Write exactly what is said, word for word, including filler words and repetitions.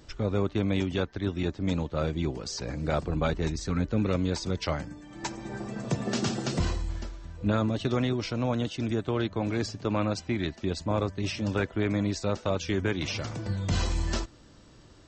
Shka dhe otje me ju gjatë tridhjetë minuta e vjuese, nga përmbajtja edicionit të mbrëmjes veçantë. Në Maqedoni u shënua njëqind vjetori i Kongresit të Manastirit, pjesëmarrës ishin dhe kryeministra Thaçi e Berisha.